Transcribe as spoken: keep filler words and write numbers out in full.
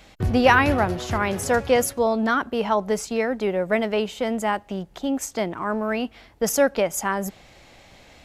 The Iram Shrine Circus will not be held this year due to renovations at the Kingston Armory. The circus has